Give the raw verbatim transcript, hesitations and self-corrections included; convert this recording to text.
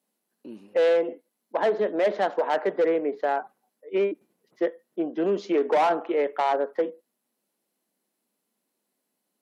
waxay meeshaas waxaa ka dareemaysaa in Indonesia go'aankii ay qaadatay